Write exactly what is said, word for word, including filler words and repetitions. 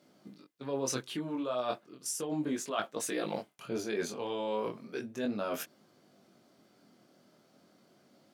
Det var bara så coola zombie-slaktarscener. Precis, och denna